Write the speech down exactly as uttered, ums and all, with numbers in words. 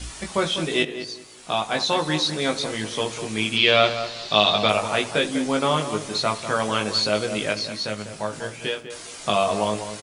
My question is, uh, I saw recently on some of your social media uh, about a hike that you went on with the South Carolina seven, the S C seven partnership, uh, along